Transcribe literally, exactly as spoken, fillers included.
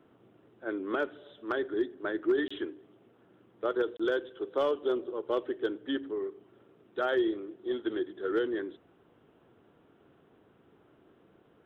and mass migra migration that has led to thousands of African people dying in the Mediterranean.